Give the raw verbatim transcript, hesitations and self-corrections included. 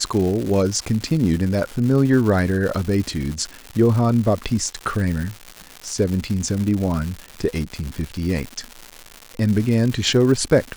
school was continued in that familiar writer of etudes, Johann Baptist Cramer, seventeen seventy-one to eighteen fifty-eight, and began to show respect